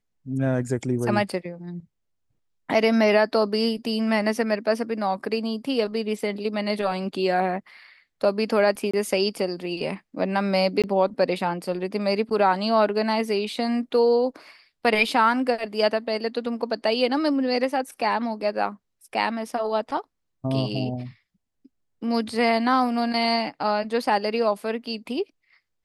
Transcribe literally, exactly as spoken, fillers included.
Exactly वही। समझ रही हूँ मैं। अरे मेरा तो अभी तीन महीने से मेरे पास अभी नौकरी नहीं थी, अभी रिसेंटली मैंने ज्वाइन किया है। तो अभी थोड़ा चीजें सही चल रही है, वरना मैं भी बहुत परेशान चल रही थी। मेरी पुरानी ऑर्गेनाइजेशन तो परेशान कर दिया था। पहले तो तुमको पता ही है ना, मैं मेरे साथ स्कैम हो गया था। स्कैम ऐसा हुआ था हाँ कि हाँ। मुझे ना उन्होंने अ, जो सैलरी ऑफर की थी